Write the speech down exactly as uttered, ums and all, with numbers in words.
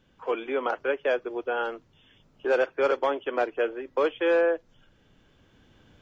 کلی رو مطرح کرده بودن که در اختیار بانک مرکزی باشه